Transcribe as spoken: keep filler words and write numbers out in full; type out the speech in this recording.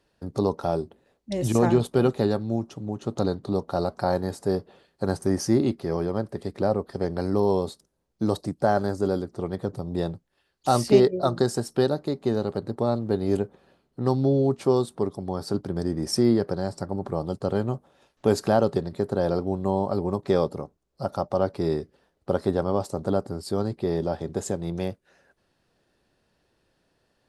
talento local. Yo, yo espero Exacto. que haya mucho, mucho talento local acá en este, en este D C y que obviamente, que claro, que vengan los, los titanes de la electrónica también. Sí, Aunque, aunque se espera que, que de repente puedan venir no muchos, por como es el primer E D C y apenas están como probando el terreno, pues claro, tienen que traer alguno, alguno que otro acá para que, para que llame bastante la atención y que la gente se anime